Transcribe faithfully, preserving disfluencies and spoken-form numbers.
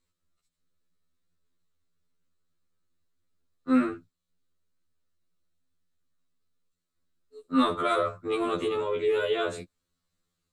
Mm, no, claro, ninguno tiene movilidad ya, así